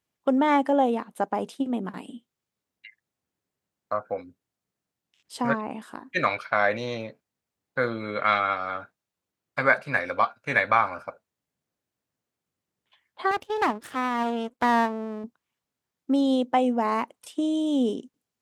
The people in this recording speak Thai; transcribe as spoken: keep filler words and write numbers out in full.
คุณแม่ก็เลยอยากจะไปที่ใหม่ ๆ ครับผม ใช่แล้วค่ะ ที่หนองคายนี่ คือ อ่า ให้แวะที่ไหนเหรอบะ ที่ไหนบ้างเหรอครับ? ถ้าที่หนองคาย ตัง มีไปแวะที่